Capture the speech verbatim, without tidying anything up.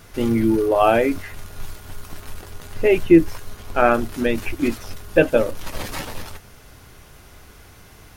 thing you like, take it and make it better.